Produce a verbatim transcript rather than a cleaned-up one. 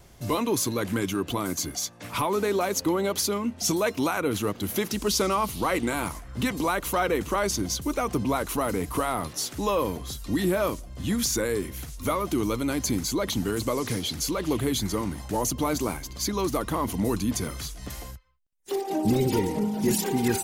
Bundle select major appliances. Holiday lights going up soon? Select ladders are up to fifty percent off right now. Get Black Friday prices without the Black Friday crowds. Lowe's, we help, you save. Valid through eleven nineteen. Selection varies by location. Select locations only. While supplies last. See Lowe's dot com for more details.